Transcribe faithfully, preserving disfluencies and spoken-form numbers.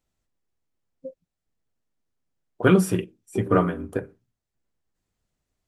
Quello sì, sicuramente.